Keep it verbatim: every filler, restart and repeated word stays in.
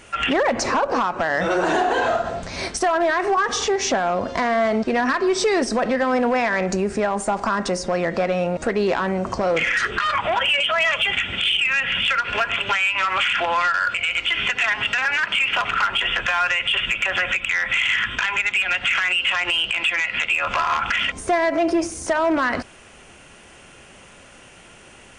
You're a tub hopper. So, I mean, I've watched your show, and, you know, how do you choose what you're going to wear, and do you feel self-conscious while you're getting pretty unclothed? Um, well, usually I just choose sort of what's laying on the floor. It, it just depends, but I'm not too self-conscious about it, just because I figure I'm going to be on a tiny, tiny internet video box. Sarah, thank you so much.